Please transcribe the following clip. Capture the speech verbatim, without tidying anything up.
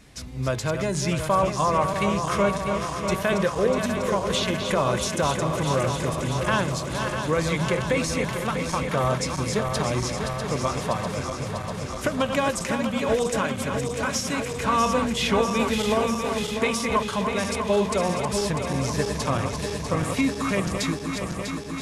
Mataga Z-File R R P Crud Defender all do proper shaped guards starting from around fifteen pounds, whereas you can get basic flat pack guards with zip ties for about five pounds. Front mud guards can be all types, plastic, carbon, short, medium and long, basic or complex, bolt on or simply zip tied, from a few quid to